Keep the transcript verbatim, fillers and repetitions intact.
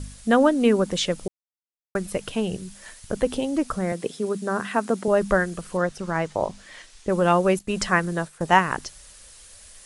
No one knew what the ship was or whence it came, but the king declared that he would not have the boy burned before its arrival. There would always be time enough for that.